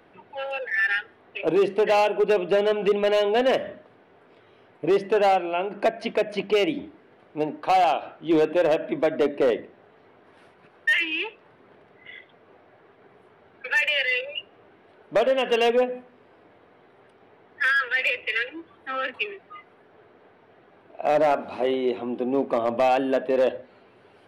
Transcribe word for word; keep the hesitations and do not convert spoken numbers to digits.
रिश्तेदार को जब जन्मदिन मनाएंगे ना, रिश्तेदार लंग कच्ची कच्ची केरी मैंने खाया, यू है तेरा हैप्पी बर्थडे केक। बड़े बड़े ना चले गए? हाँ बड़े चले और क्यों? अरे भाई हम तो नू कहाँ बा, अल्लाह तेरे